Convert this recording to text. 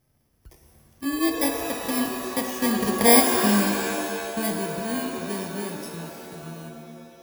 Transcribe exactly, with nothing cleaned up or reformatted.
Мне так-то прям совсем прекраснее.